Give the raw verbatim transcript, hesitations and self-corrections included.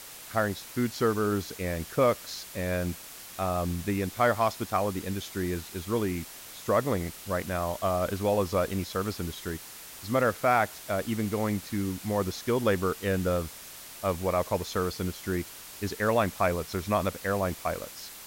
hiring food servers and cooks, and um, the entire hospitality industry is, is really struggling right now, uh, as well as uh, any service industry. As a matter of fact, uh, even going to more of the skilled labor end of, of what I'll call the service industry is airline pilots. There's not enough airline pilots.